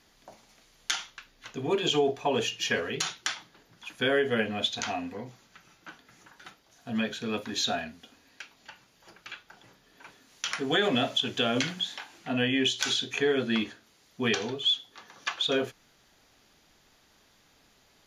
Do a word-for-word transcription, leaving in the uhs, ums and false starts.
The wood is all polished cherry. It's very, very nice to handle and makes a lovely sound. The wheel nuts are domed and are used to secure the wheels. So